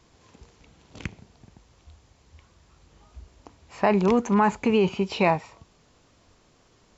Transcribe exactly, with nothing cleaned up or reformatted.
салют в москве сейчас